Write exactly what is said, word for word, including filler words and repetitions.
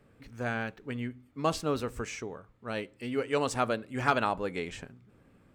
that when you must knows are for sure, right? You you almost have an you have an obligation.